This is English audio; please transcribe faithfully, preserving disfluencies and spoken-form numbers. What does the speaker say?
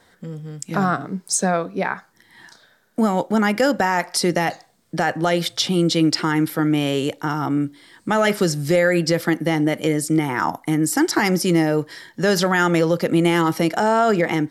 Mm-hmm. Yeah. Um, so, yeah. Well, when I go back to that that life-changing time for me, um, my life was very different then than it is now. And sometimes, you know, those around me look at me now and think, oh, you're empty.